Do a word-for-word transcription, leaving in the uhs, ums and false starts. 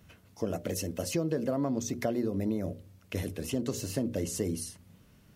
Con la presentación del drama musical idomeneo, que es el trescientos sesenta y seis,